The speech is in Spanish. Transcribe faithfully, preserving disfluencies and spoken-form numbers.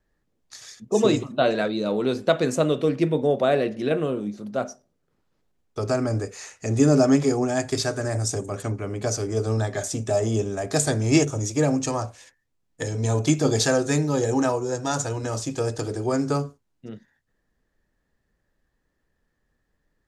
¿Cómo Sí, disfrutás de la vida, boludo? Si estás pensando todo el tiempo en cómo pagar el alquiler, no lo disfrutás. totalmente. Entiendo también que una vez que ya tenés, no sé, por ejemplo, en mi caso, que quiero tener una casita ahí en la casa de mi viejo, ni siquiera mucho más. Eh, mi autito que ya lo tengo y alguna boludez más, algún negocito de esto que te cuento. Mm.